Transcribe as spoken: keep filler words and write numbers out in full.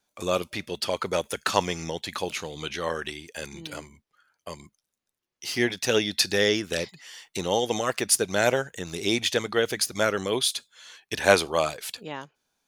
A lot of people talk about the coming multicultural majority, and Mm. um, um, here to tell you today that in all the markets that matter, in the age demographics that matter most, it has arrived. Yeah.